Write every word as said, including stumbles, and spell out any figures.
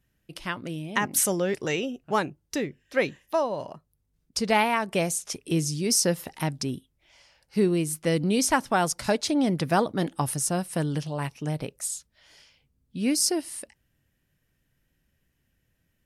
Count me in. Absolutely. One, two, three, four. Today our guest is Yusuf Abdi, who is the New South Wales Coaching and Development Officer for Little Athletics. Yusuf